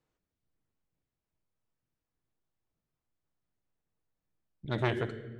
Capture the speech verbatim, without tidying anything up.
OK, fait